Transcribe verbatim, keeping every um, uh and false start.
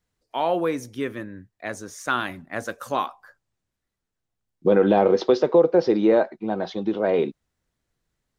always given as a sign, as a clock. Bueno, la respuesta corta sería la nación de Israel.